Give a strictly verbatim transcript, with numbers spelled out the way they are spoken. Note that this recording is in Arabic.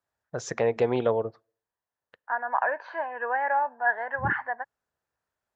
بس كانت جميلة برضه. أنا ما قريتش رواية رعب غير واحدة بس.